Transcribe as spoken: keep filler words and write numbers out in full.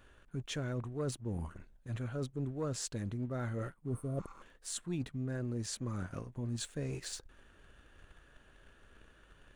Her child was born, and her husband was standing by her with that sweet manly smile upon his face.